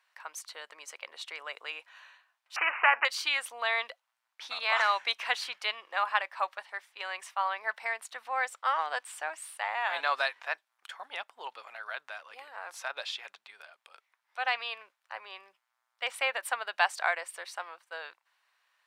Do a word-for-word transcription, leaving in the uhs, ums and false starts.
comes to the music industry lately. She said that she has learned piano oh. because she didn't know how to cope with her feelings following her parents' divorce. Oh, that's so sad. I know, that that tore me up a little bit when I read that. Like, yeah. It's sad that she had to do that, but... But I mean, I mean, they say that some of the best artists are some of the